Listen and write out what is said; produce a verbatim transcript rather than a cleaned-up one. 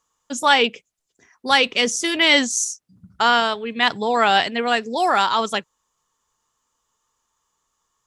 was like, like as soon as uh we met Laura and they were like, Laura, I was like,